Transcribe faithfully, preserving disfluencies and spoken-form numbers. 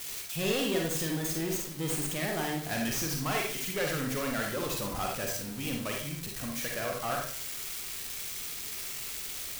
Hey Yellowstone listeners, this is Caroline. And this is Mike. If you guys are enjoying our Yellowstone podcast, then we invite you to come check out our